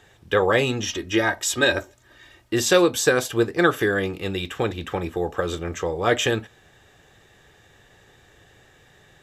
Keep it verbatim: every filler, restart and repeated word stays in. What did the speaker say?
deranged Jack Smith, is so obsessed with interfering in the twenty twenty-four presidential election